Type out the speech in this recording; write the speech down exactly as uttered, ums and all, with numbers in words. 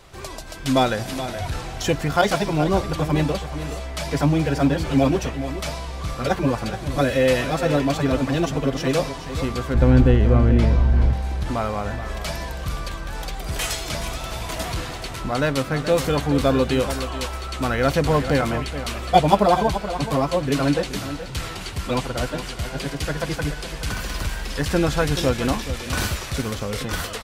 Vale, vale. Si os fijáis, hace como unos desplazamientos que están muy interesantes y mola mucho. La verdad es que mola bastante. Vale, eh, vamos a ayudar, vamos a ayudar al compañero, no sé por qué el otro se ha ido. Sí, perfectamente iba a venir. Vale, vale. Vale, perfecto, quiero ejecutarlo, tío. Vale, gracias por pegarme. Vale, pues vamos por abajo, vamos por abajo, directamente. Vamos por acá, este. Este, este, este, este, este, este. Este no sabe que soy aquí, ¿no? Sí que lo sabe, sí.